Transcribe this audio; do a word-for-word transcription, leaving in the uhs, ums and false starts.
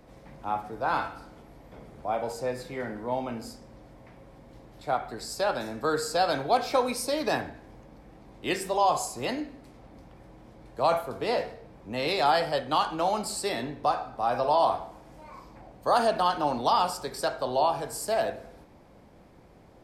after that. The Bible says here in Romans chapter seven, in verse seven, what shall we say then? Is the law sin? God forbid. Nay, I had not known sin but by the law. For I had not known lust, except the law had said,